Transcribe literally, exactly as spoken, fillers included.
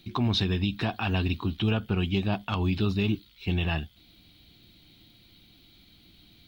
así como se dedica a la agricultura pero llega a oídos del Gral.